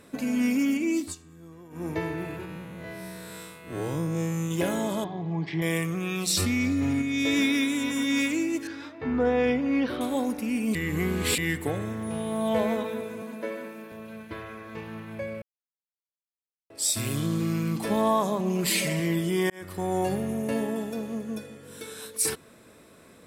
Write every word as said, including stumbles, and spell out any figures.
地久，我们要珍惜美好的时光。星光是夜空。